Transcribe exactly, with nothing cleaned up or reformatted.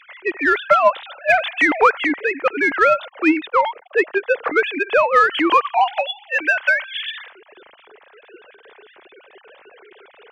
Please don't take this as permission to tell her you look awful in that thing.